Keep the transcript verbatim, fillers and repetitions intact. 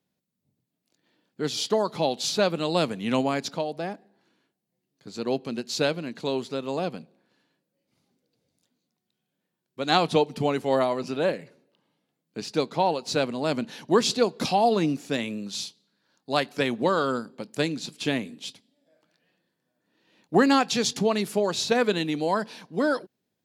There's a store called seven eleven. You know why it's called that? Because it opened at seven and closed at eleven. But now it's open twenty-four hours a day. They still call it seven eleven. We're still calling things like they were, but things have changed. We're not just twenty-four seven anymore. We're